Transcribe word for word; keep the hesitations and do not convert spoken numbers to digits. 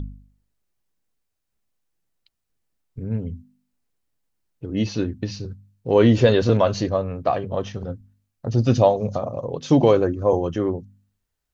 嗯，有意思，有意思。我以前也是蛮喜欢打羽毛球的，但是自从呃我出国了以后，我就